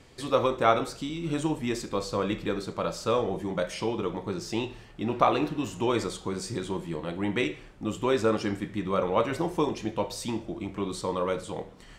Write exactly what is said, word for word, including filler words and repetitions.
O Davante Adams que resolvia a situação ali, criando separação, ouvia um back shoulder, alguma coisa assim, e no talento dos dois as coisas se resolviam, né? Green Bay, nos dois anos de M V P do Aaron Rodgers, não foi um time top cinco em produção na Red Zone.